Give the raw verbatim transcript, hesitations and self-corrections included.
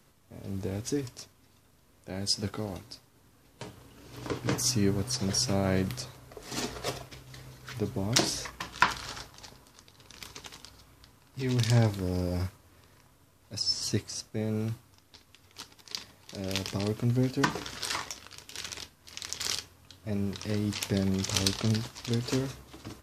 And that's it. That's the card. Let's see what's inside the box. Here we have a, a six pin uh, power converter, an eight pin power converter,